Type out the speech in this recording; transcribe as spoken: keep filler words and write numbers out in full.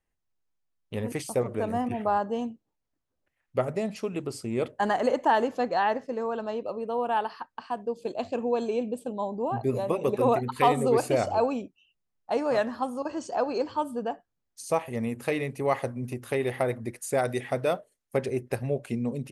يعني فيش سبب تمام، للانتحار. وبعدين بعدين شو اللي بصير؟ انا قلقت عليه فجأة، عارف اللي هو لما يبقى بيدور على حق حد وفي الاخر هو اللي يلبس الموضوع، يعني اللي بالضبط، انت هو متخيل انه حظ وحش بيساعده. قوي. ايوه يعني حظ وحش قوي، ايه الحظ ده؟ صح، يعني تخيلي انت واحد، انت تخيلي حالك بدك تساعدي حدا، فجأة يتهموك انه انت